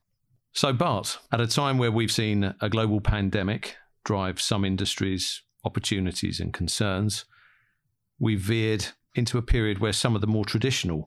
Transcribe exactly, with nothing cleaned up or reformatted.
So Bart, at a time where we've seen a global pandemic drive some industries' opportunities and concerns, we've veered into a period where some of the more traditional